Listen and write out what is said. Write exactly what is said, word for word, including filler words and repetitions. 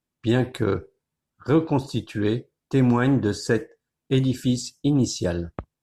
bien que reconstitué, témoignent de cet édifice initial.